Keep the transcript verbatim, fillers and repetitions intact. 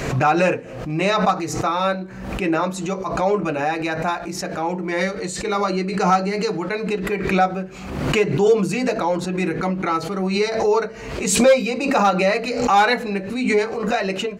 Dollar नया पाकिस्तान के नाम से जो अकाउंट बनाया गया था इस अकाउंट में आए। इसके अलावा ये भी कहा गया है कि वुडन क्रिकेट क्लब के दो मजीद अकाउंट से भी रकम ट्रांसफ़र हुई है और इसमें यह भी कहा गया है कि आर एफ नकवी जो है उनका इलेक्शन